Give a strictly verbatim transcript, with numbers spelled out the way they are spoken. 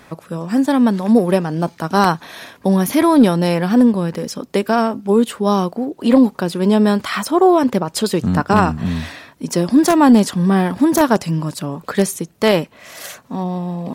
고요. 한 사람만 너무 오래 만났다가 뭔가 새로운 연애를 하는 거에 대해서 내가 뭘 좋아하고 이런 것까지 왜냐면 다 서로한테 맞춰져 있다가 음, 음, 음. 이제 혼자만의 정말 혼자가 된 거죠. 그랬을 때 어,